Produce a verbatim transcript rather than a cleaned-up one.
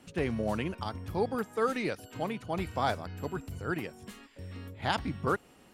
Thursday morning, October thirtieth, twenty twenty-five. October thirtieth. Happy birthday.